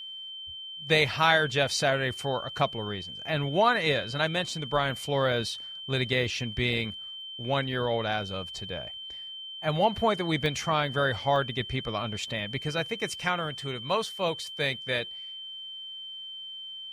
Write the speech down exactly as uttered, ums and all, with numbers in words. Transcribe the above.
they hire Jeff Saturday for a couple of reasons. And one is, and I mentioned the Brian Flores litigation being one year old as of today. And one point that we've been trying very hard to get people to understand, because I think it's counterintuitive. Most folks think that